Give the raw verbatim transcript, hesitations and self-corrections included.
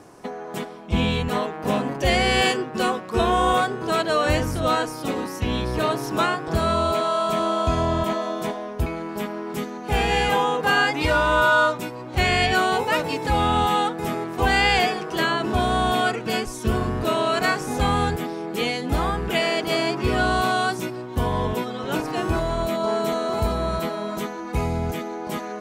Y no contento con todo eso a sus hijos mató. Jehová dio, Jehová quitó, fue el clamor de su corazón, y el nombre de Dios